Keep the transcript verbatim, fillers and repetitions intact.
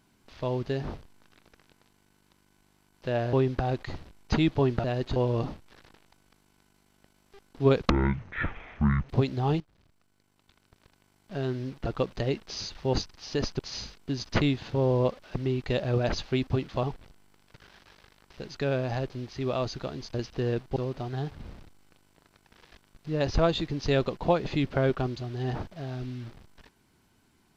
folder. There, going back, two point back for Workbench three point nine, and back updates for systems. There's two for Amiga O S three point four. Let's go ahead and see what else I've got instead of the board on here. Yeah, so as you can see, I've got quite a few programs on here. Um,